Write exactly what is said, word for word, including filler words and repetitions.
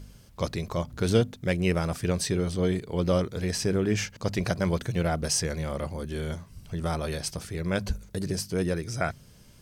Katinka között, meg nyilván a finanszírozói oldal részéről is. Katinkát nem volt könnyű rábeszélni arra, hogy, hogy vállalja ezt a filmet. Egyrészt ő egy elég zárt